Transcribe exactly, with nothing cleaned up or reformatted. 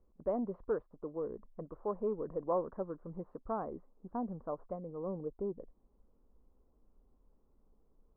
The band dispersed at the word, and before Hayward had well recovered from his surprise, he found himself standing alone with David.